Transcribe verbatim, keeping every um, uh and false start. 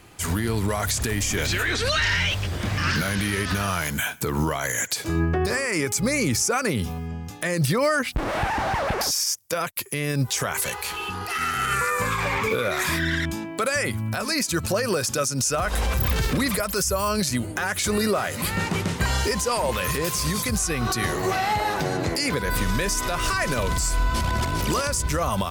Real rock station. Serious? Wake! ninety-eight point nine The Riot. Hey, it's me, Sonny. And you're stuck in traffic. Ugh. But hey, at least your playlist doesn't suck. We've got the songs you actually like. It's all the hits you can sing to, even if you miss the high notes. Less drama.